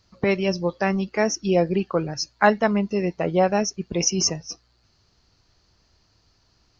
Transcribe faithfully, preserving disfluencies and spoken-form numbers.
Enciclopedias botánicas y agrícolas, altamente detalladas y precisas.